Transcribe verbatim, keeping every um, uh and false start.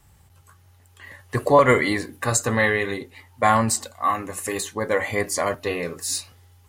The quarter is customarily bounced on the face whether heads or tails.